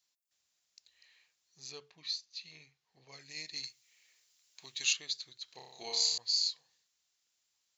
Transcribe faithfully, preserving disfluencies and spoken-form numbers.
запусти валерий путешествует по космосу